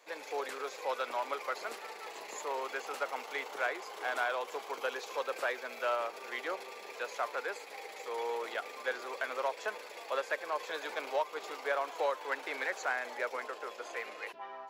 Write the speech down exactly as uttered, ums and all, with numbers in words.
Then four euros for the normal person. So this is the complete price, and I'll also put the list for the price in the video just after this. So yeah, there is another option. Or the second option is you can walk, which will be around for twenty minutes, and we are going to do it the same way.